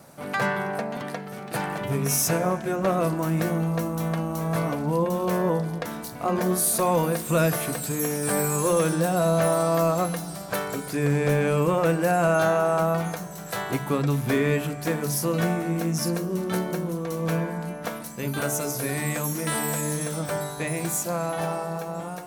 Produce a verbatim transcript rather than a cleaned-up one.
Vem céu pela manhã, oh, a luz, sol reflete o teu olhar, o teu olhar. E quando vejo teu sorriso, lembranças vêm ao meu pensar.